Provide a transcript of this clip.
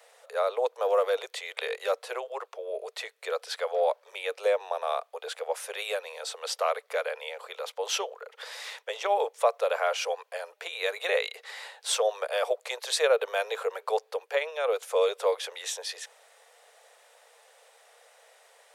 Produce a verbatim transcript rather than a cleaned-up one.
Jag låter mig vara väldigt tydlig. Jag tror på och tycker att det ska vara medlemmarna och det ska vara föreningen som är starkare än enskilda sponsorer. Men jag uppfattar det här som en P R-grej som eh, hockeyintresserade människor med gott om pengar och ett företag som gissningsvis